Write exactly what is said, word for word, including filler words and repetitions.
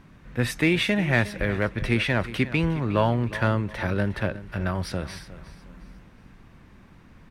The station has a reputation of keeping long-term talented announcers.